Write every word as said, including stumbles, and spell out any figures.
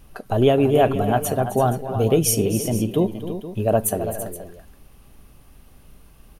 Baliabideak banatzerakoan bereizi egiten ditu migratzaileak.